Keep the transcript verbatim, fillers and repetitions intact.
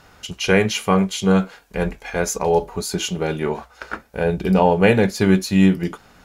change function and pass our position value. And in our main activity, we